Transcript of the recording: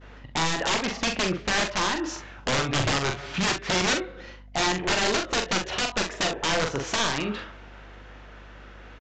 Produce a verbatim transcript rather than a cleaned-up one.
And I'll be speaking four times. Und ich habe vier Themen. And when I looked at the topics that I was assigned,